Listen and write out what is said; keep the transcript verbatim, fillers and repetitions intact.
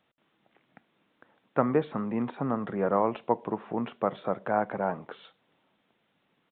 També s'endinsen en rierols poc profunds per cercar crancs.